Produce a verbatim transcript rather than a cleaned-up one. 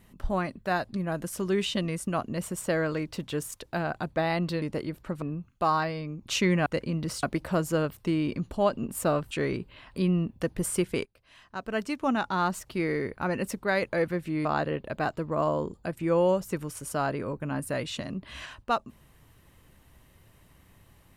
point that, you know, the solution is not necessarily to just uh, abandon that you've proven buying tuna, the industry, because of the importance of tree in the Pacific. Uh, but I did want to ask you, I mean, it's a great overview provided about the role of your civil society organisation, but